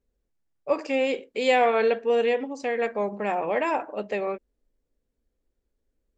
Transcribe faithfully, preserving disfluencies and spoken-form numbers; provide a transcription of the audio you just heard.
Ok, ¿y ahora le podríamos hacer la compra ahora o tengo